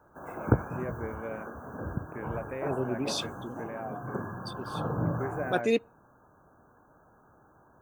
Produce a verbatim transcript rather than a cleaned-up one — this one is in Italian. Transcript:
sia per, per la testa che per tutte le altre. Sì, sì. Questa... Ma ti